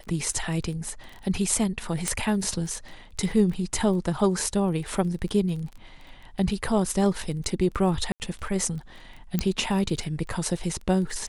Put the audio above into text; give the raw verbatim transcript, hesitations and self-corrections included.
these tidings, and he sent for his counsellors, to whom he told the whole story from the beginning. And he caused Elphin to be brought out of prison, and he chided him because of his boast.